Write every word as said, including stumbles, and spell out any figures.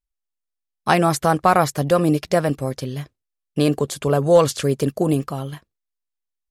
Ainoastaan parasta Dominic Davenportille, niin kutsutulle Wall Streetin kuninkaalle.